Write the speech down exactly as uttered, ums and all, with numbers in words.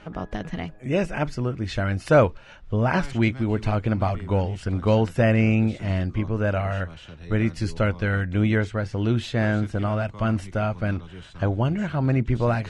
about that today. Yes, absolutely, Sharon. So last week we were talking about goals and goal setting and people that are ready to start their New Year's resolutions and all that fun stuff. And I wonder how many people actually